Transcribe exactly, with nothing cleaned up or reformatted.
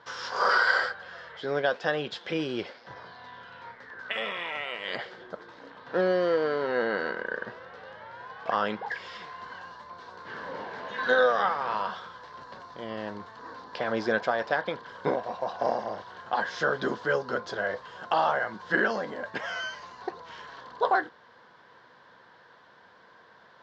She's only got ten H P. Fine. And Cammy's gonna try attacking. I sure do feel good today. I am feeling it. Lord.